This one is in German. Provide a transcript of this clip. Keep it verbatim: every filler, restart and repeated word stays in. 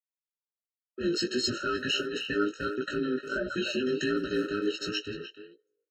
Wenn Sie diese Frage schon nicht beantworten können, brauche ich Ihnen die Antwort auch nicht zu stellen.